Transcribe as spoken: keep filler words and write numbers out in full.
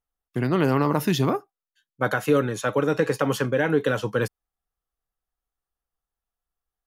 Pero no, le da un abrazo y se va. Vacaciones. Acuérdate que estamos en verano y que la super...